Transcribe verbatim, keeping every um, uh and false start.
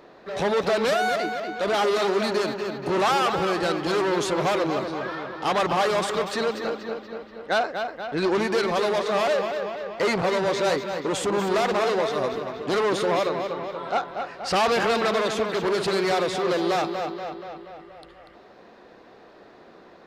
ক্ষমতা নেই, তবে আল্লাহর ওলিদের গোলাম হয়ে যান। জোরে বলুন সুবহানাল্লাহ। আমার ভাই অস্কর ছিলেন না, হ্যাঁ? যদি ওলিদের ভালোবাসা হয়, এই ভালোবাসায় রাসূলুল্লাহর ভালোবাসা হবে। জোরে বলুন সুবহানাল্লাহ। সাহাবা ইকরামরা রাসূলকে বলেছিলেন, ইয়া রাসূলুল্লাহ,